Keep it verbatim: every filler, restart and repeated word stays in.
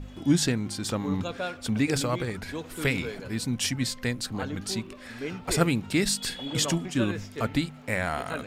udsendelse, som, som ligger så op af et fag. Det er sådan typisk dansk matematik. Og så har vi en gæst i studiet, og det er